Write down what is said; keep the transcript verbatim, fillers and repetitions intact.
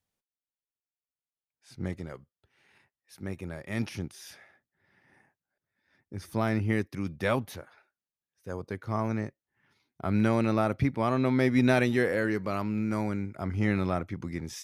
It's making a it's making an entrance. It's flying here through Delta. Is that what they're calling it? I'm knowing a lot of people. I don't know, maybe not in your area, but I'm knowing I'm hearing a lot of people getting